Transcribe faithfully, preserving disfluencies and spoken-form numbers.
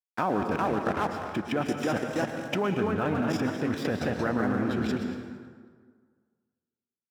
Hours and hours and hours to just, to just, just join the ninety-six percent grammar users.